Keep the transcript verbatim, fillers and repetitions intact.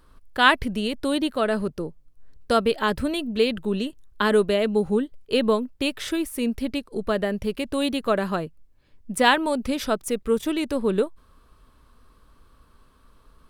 কাঠ দিয়ে তৈরি করা হত, তবে আধুনিক ব্লেডগুলি আরও ব্যয়বহুল এবং টেকসই সিন্থেটিক উপাদান থেকে তৈরি করা হয়, যার মধ্যে সবচেয়ে প্রচলিত হল।